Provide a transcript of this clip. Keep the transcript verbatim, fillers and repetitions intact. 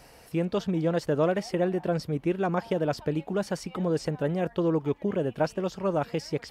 Cientos millones de dólares será el de transmitir la magia de las películas, así como desentrañar todo lo que ocurre detrás de los rodajes y